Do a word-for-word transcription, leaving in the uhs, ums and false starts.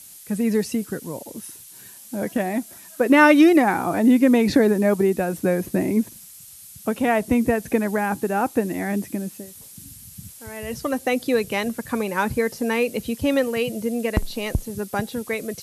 because these are secret rules. Okay? But now you know, and you can make sure that nobody does those things. Okay, I think that's going to wrap it up, and Erin's going to say... All right, I just want to thank you again for coming out here tonight. If you came in late and didn't get a chance, there's a bunch of great material